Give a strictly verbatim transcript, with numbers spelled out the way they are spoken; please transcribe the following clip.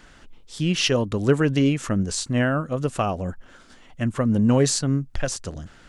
He shall deliver thee from the snare of the fowler, and from the noisome pestilence.